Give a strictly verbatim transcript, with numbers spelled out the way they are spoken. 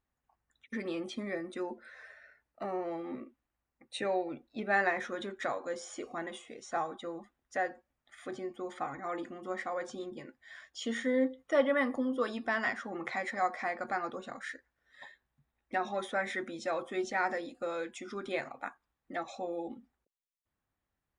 就是年轻人就嗯就一般来说就找个喜欢的学校，就在附近租房，然后离工作稍微近一点的。其实在这边工作一般来说我们开车要开个半个多小时，然后算是比较最佳的一个居住点了吧。然后